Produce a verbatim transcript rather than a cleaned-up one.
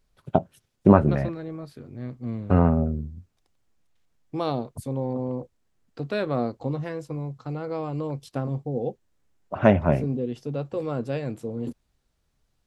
しますまあ、そうね。なりますよね。ううん。ん。まあ、その、例えばこの辺、その神奈川の北の方はいはい。に住んでる人だと、まあ、ジャイアンツを応援